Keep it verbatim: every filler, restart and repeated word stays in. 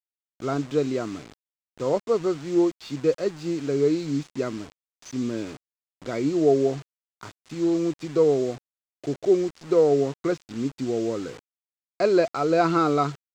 le adrelia me. Dɔwɔƒe veviwo si ɖe edzi le ʋeyiʋi sia me si me gayiwɔwɔ, atiwo ŋutidɔwɔwɔ, koko ŋutidɔwɔwɔ kple simitiwɔwɔ le. Ele alea hã la,